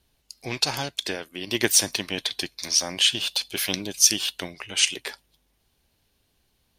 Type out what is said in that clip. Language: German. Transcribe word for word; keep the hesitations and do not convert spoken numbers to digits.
Unterhalb der wenige Zentimeter dicken Sandschicht befindet sich dunkler Schlick.